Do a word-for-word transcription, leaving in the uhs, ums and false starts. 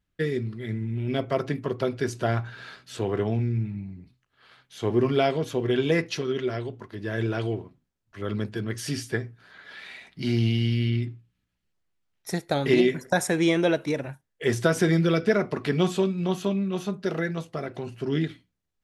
En, en una parte importante está sobre un, sobre un lago, sobre el lecho de un lago, porque ya el lago realmente no existe. Y Se está hundiendo, eh, está cediendo la tierra. está cediendo la tierra, porque no son, no son, no son terrenos para construir.